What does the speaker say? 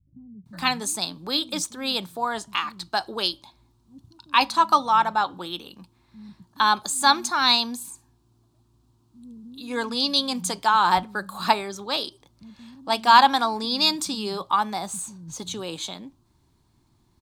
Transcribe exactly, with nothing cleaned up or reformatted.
are kind of the same. Wait is three and four is act, but wait. I talk a lot about waiting. Um, sometimes your leaning into God requires wait. Like, God, I'm going to lean into you on this situation.